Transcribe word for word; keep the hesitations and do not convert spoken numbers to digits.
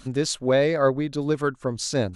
In this way are we delivered from sin.